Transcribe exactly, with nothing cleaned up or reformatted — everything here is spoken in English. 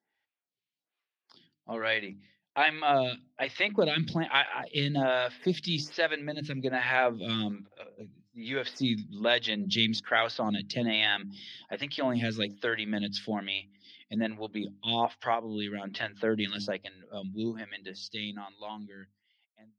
Alrighty. I'm, uh I think what I'm plan I I in, uh, fifty-seven minutes, I'm gonna have, um, uh, UFC legend James Krause on at ten AM. I think he only has, like, thirty minutes for me, and then we'll be off probably around ten thirty unless I can, um, woo him into staying on longer, and